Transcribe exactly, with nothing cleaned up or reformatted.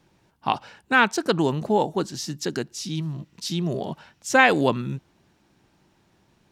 好，那这个轮廓或者是这个基基模，在我们